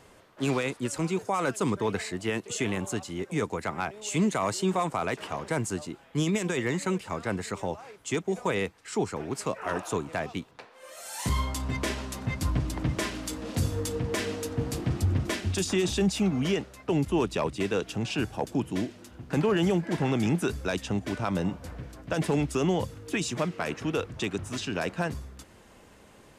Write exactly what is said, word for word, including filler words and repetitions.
因为你曾经花了这么多的时间训练自己越过障碍，寻找新方法来挑战自己，你面对人生挑战的时候，绝不会束手无策而坐以待毙。这些身轻如燕、动作矫捷的城市跑酷族，很多人用不同的名字来称呼他们，但从泽诺最喜欢摆出的这个姿势来看，